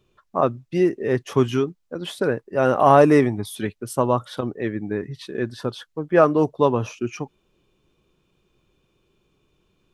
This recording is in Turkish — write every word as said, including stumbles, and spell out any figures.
Abi bir e, çocuğun ya düşünsene yani aile evinde sürekli sabah akşam evinde hiç e, dışarı çıkma bir anda okula başlıyor. Çok